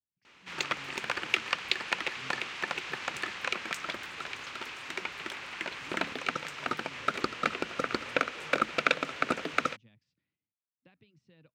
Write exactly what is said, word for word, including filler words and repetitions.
That being said,